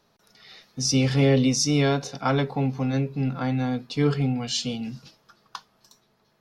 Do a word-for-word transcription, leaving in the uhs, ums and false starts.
Sie realisiert alle Komponenten einer Turing-Maschine.